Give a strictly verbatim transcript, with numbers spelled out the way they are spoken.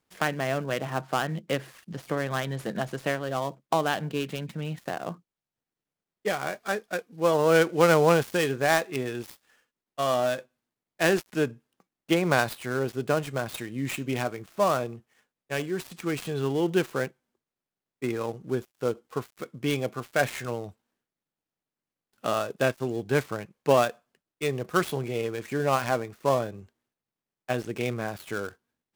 find my own way to have fun if the storyline isn't necessarily all, all that engaging to me. So, yeah, I, I, I well, what I want to say to that is, uh, as the game master, as the dungeon master, you should be having fun. Now, your situation is a little different, feel, with the prof- being a professional. Uh, that's a little different, but in a personal game, if you're not having fun as the game master,